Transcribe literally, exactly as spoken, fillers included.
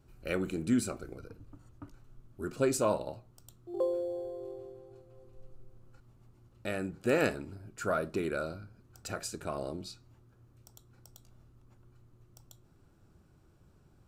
And we can do something with it. Replace all. And then try data, text to columns.